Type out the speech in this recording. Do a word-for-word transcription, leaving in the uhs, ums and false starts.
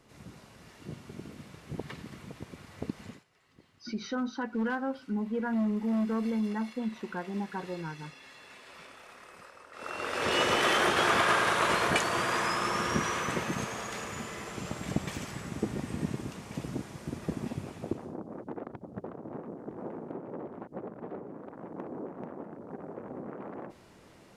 Si son saturados, no llevan ningún doble enlace en su cadena carbonada.